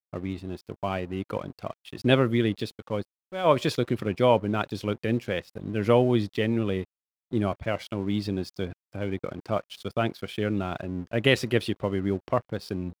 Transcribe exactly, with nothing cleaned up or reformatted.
a reason as to why they got in touch. It's never really just because, well, I was just looking for a job and that just looked interesting. There's always generally, you know, a personal reason as to how they got in touch. So thanks for sharing that. And I guess it gives you probably real purpose in